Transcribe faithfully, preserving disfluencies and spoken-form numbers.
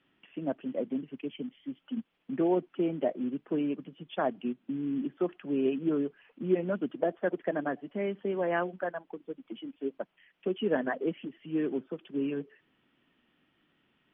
fingerprint identification system ndotenda iripo yekuti titsvage software iyoyo iyo inozotibatsira kuti kana mazita ese wayaungana muconsolidation server tochirana F E C iyoyo software iyoyo